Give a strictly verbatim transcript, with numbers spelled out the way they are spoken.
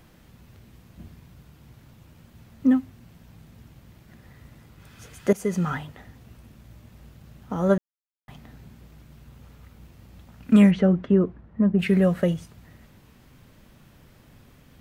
No. This is mine. All of it is mine. You're so cute. Look at your little face.